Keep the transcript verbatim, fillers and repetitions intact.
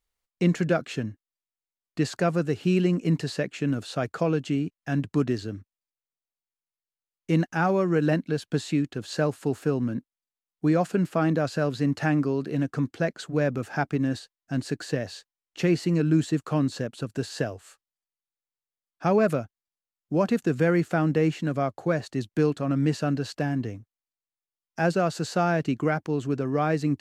Introduction. Discover the healing intersection of psychology and Buddhism. In our relentless pursuit of self-fulfillment, we often find ourselves entangled in a complex web of happiness and success, chasing elusive concepts of the self. However, what if the very foundation of our quest is built on a misunderstanding? As our society grapples with a rising